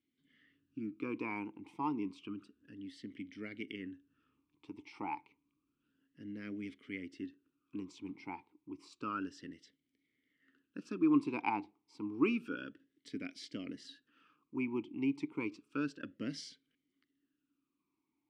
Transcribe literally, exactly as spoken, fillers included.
You go down and find the instrument and you simply drag it in to the track. And now we have created an instrument track with stylus in it. Let's say we wanted to add some reverb to that stylus. We would need to create first a bus.